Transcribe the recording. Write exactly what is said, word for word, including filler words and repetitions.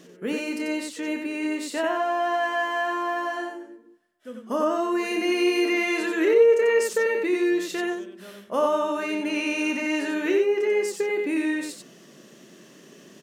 redistribution. All we need is redistribution. All we need is redistribution.